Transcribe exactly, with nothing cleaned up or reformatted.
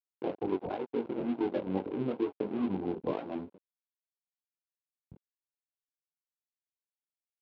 Der Polizeipräsident wird dann noch immer durch den Innenhof bahnen.